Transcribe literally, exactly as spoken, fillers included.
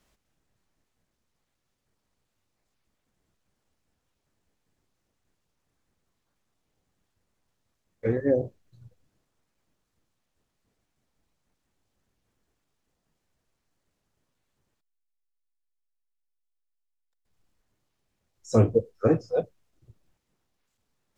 É, são importantes, né?